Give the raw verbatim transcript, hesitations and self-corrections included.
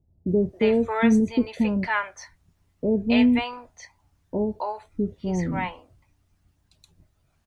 the first significant event of his reign.